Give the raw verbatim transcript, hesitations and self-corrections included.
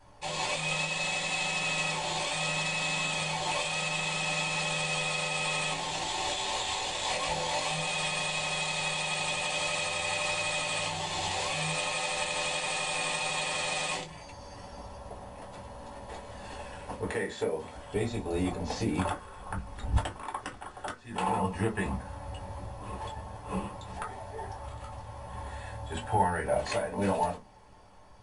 Okay, so basically you can see, see the oil dripping, just pouring right outside. We don't want